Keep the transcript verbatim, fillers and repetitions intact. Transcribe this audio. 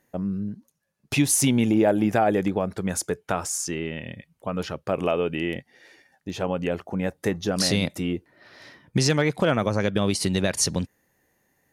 um, più simili all'Italia di quanto mi aspettassi quando ci ha parlato di, diciamo, di alcuni atteggiamenti. Sì. Mi sembra che quella è una cosa che abbiamo visto in diverse puntate